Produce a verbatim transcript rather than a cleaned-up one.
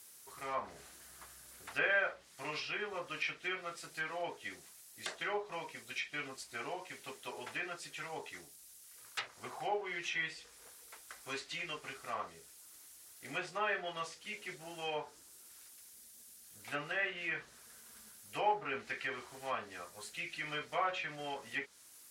храму, де прожила до чотирнадцяти років. Із трьох років до чотирнадцяти років, тобто одинадцять років, виховуючись постійно при храмі. І ми знаємо, наскільки було для неї добрим таке виховання, оскільки ми бачимо, як